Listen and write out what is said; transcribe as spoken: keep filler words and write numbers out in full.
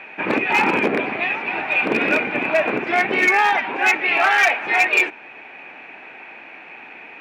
Turkey right! Turkey right! Turkey